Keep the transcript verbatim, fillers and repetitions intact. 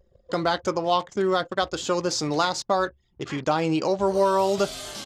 Welcome back to the walkthrough. I forgot to show this in the last part. If you die in the overworld,